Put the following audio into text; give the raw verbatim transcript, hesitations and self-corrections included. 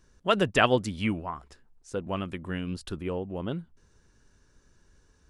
"What the devil do you want?" said one of the grooms to the old woman.